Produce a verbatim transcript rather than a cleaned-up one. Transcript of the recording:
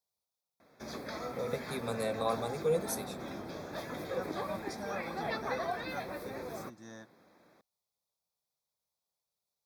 ওটা কি মানে নরমালি করে দিছিস? যে